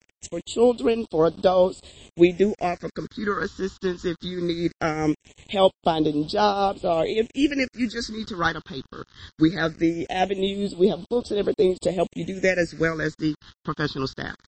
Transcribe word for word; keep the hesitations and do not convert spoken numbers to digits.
for children, for adults. We do offer computer assistance if you need um, help finding jobs, or if, even if you just need to write a paper. We have the avenues, we have books and everything to help you do that, as well as the professional staff.